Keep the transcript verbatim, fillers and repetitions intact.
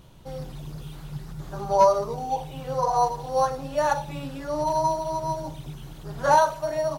Смолу и огонь я пью, запрягу